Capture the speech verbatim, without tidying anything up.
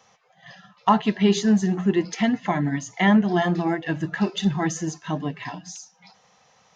Occupations included ten farmers and the landlord of the Coach and Horses public house.